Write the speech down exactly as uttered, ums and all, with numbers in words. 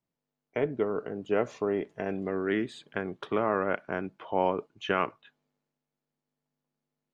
Edgar and Geoffrey and Maurice and Clara and Paul jumped.